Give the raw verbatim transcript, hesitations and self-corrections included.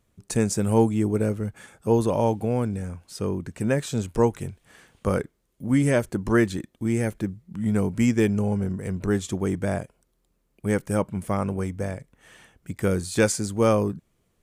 Tence and Hoagie or whatever, those are all gone now. So the connection is broken, but we have to bridge it. We have to, you know, be their norm and, and bridge the way back. We have to help them find a way back, because just as well,